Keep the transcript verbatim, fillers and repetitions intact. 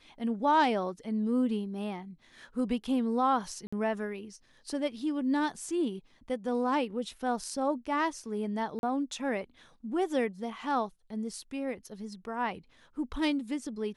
and wild and moody man, who became lost in reveries, so that he would not see that the light which fell so ghastly in that lone turret withered the health and the spirits of his bride, who pined visibly